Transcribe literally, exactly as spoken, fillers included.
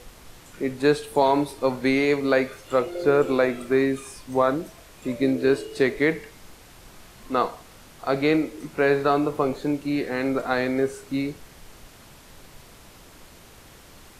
It just forms a wave like structure like this one. You can just check it. Now again press down the function key and the I N S key.